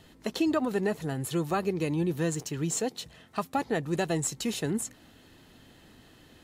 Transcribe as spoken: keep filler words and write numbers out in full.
The Kingdom of the Netherlands through Wageningen University Research have partnered with other institutions